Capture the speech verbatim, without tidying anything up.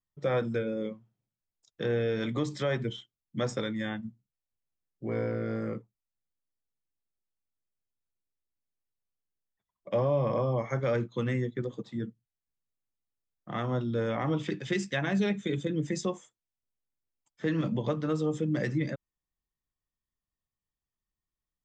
بتاع ال- آه، الجوست رايدر مثلا يعني. و اه اه حاجة أيقونية كده خطيرة. عمل عمل في... فيس، يعني عايز اقول لك في فيلم فيس اوف، فيلم بغض النظر هو فيلم قديم